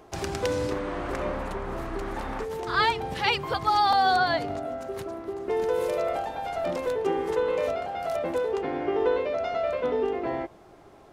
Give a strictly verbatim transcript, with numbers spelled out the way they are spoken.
I'm Paperboy!